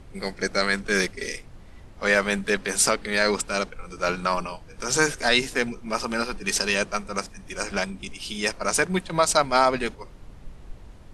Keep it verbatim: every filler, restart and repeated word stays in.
completamente de que obviamente pensó que me iba a gustar, pero en total no, no. Entonces ahí se, más o menos utilizaría tanto las mentiras blanquirijillas para ser mucho más amable con,